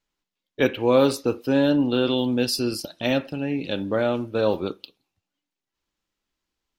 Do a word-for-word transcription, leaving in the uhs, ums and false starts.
It was the thin little Missus Anthony in brown velvet.